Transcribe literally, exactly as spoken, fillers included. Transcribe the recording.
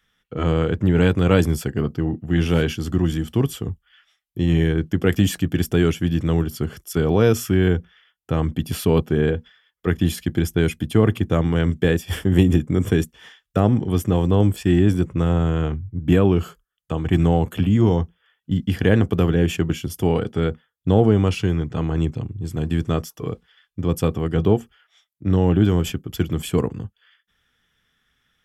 это невероятная разница, когда ты выезжаешь из Грузии в Турцию, и ты практически перестаешь видеть на улицах си эл эсы, там, пятисотые, практически перестаешь пятерки, там, эм пять видеть. Ну, то есть там в основном все ездят на белых, там, Renault, Clio, и их реально подавляющее большинство. Это новые машины, там, они, там, не знаю, девятнадцатого-двадцатого годов, но людям вообще абсолютно все равно.